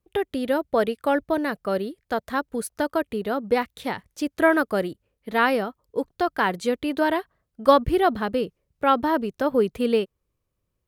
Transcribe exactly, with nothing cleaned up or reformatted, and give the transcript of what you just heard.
ଟିର ପରିକଳ୍ପନା କରି ତଥା ପୁସ୍ତକଟିର ବ୍ୟାଖ୍ୟା ଚିତ୍ରଣ କରି ରାୟ ଉକ୍ତ କାର୍ଯ୍ୟଟି ଦ୍ୱାରା ଗଭୀର ଭାବେ ପ୍ରଭାବିତ ହୋଇଥିଲେ ।